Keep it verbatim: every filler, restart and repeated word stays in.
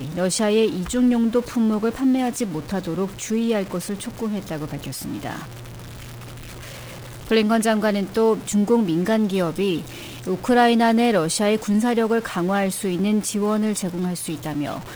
러시아의 이중 용도 품목을 판매하지 못하도록 주의할 것을 촉구했다고 밝혔습니다. 블링컨 장관은 또 중국 민간 기업이 우크라이나 내 러시아의 군사력을 강화할 수 있는 지원을 제공할 수 있다며